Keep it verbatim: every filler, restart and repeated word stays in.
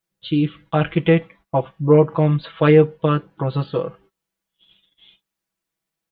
chief architect of Broadcom's FirePath processor.